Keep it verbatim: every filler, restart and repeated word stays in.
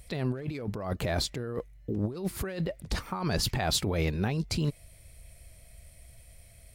and radio broadcaster Wilfred Thomas passed away in nineteen